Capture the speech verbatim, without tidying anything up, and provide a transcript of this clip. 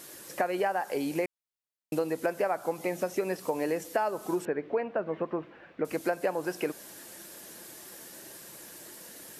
descabellada e ilegal, donde planteaba compensaciones con el Estado, cruce de cuentas. Nosotros lo que planteamos es que el